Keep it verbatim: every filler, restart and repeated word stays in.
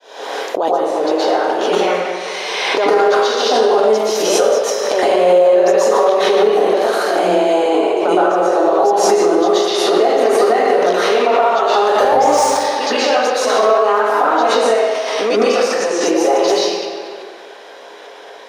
וואי, זה שאלה. גם אני חושבת שאני כל מיני תפיסות. בפסיכולוגיה חיובית, אני בטח דיברתי על זה גם בקורס בזמנו, שסטודנט וסטודנט מתחילים בפעם הראשונה את הקורס, בלי שלנו זה פסיכולוגיה אף פעם, יש איזה מיתוס כזה סביב זה, יש איזושהי